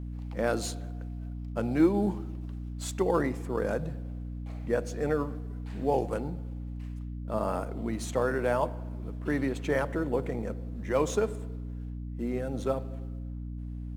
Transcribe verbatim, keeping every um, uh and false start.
as a new story thread gets interwoven. Uh, we started out the previous chapter looking at Joseph. He ends up